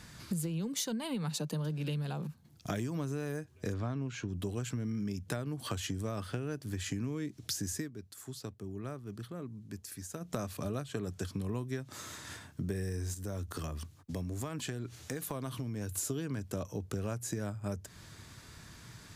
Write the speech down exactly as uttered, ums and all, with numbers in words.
זה איום שונה ממה שאתם רגילים אליו. האיום הזה הבנו שהוא דורש מאיתנו חשיבה אחרת ושינוי בסיסי בדפוס הפעולה ובכלל בתפיסת ההפעלה של הטכנולוגיה בשדה הקרב. במובן של איפה אנחנו מייצרים את האופרציה הת...